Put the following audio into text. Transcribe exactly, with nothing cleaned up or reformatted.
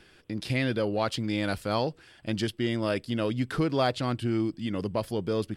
in Canada watching the N F L and just being like, you know, you could latch onto, you know, the Buffalo Bills